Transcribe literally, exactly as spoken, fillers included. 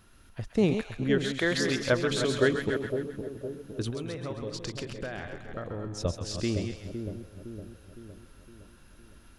I think we are scarcely ever so grateful as when they help us to get back our own self-esteem.